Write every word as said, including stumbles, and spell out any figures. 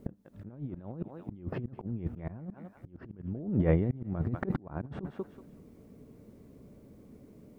nói gì nói, nhiều khi nó cũng nghiệt ngã lắm. Nhiều khi mình muốn vậy á, nhưng mà cái kết quả nó xuất xuất